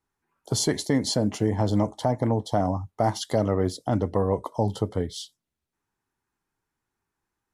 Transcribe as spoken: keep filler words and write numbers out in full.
The sixteenth century has an octagonal tower, Basque galleries and a Baroque altarpiece.